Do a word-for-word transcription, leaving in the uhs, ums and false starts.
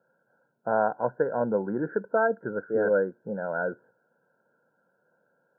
Uh, I'll say on the leadership side, because I feel yeah. like, you know, as